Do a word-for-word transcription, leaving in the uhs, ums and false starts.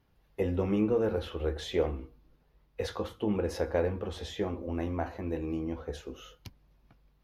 El Domingo de Resurrección es costumbre sacar en procesión una imagen del Niño Jesús.